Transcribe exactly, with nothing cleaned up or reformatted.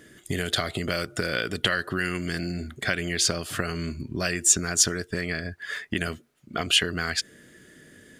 you know, talking about the, the dark room and cutting yourself from lights and that sort of thing. I, you know, I'm sure Max